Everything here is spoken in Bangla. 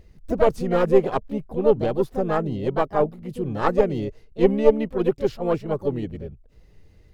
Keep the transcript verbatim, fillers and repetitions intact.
বুঝতে পারছি না যে আপনি কোনো ব্যবস্থা না নিয়ে বা কাউকে কিছু না জানিয়ে এমনি এমনি প্রজেক্টের সময়সীমা কমিয়ে দিলেন।